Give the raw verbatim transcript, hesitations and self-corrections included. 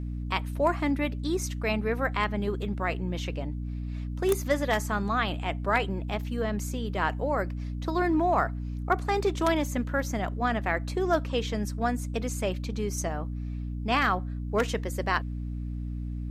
at four hundred East Grand River Avenue in Brighton, Michigan. Please visit us online at brighton f u m c dot org to learn more, or plan to join us in person at one of our two locations once it is safe to do so. Now, worship is about